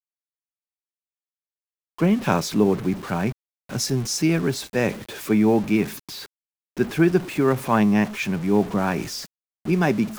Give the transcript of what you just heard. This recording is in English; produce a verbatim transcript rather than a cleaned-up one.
Grant us, Lord, we pray, a sincere respect for your gifts, that through the purifying action of your grace, we may be